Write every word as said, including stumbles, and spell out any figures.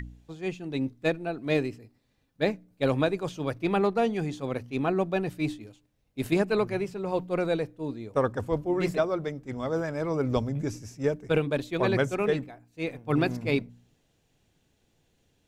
Association de Internal Medicine. ¿Ves? Que los médicos subestiman los daños y sobreestiman los beneficios. Y fíjate lo que dicen los autores del estudio. Pero que fue publicado Dice, el veintinueve de enero del dos mil diecisiete. Pero en versión electrónica, Medscape. Sí, por Medscape. Mm.